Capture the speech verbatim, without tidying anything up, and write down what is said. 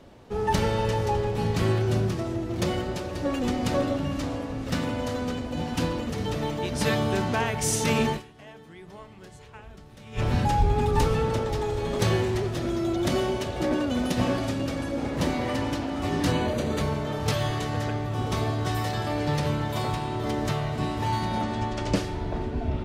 He took the back seat. Everyone was happy.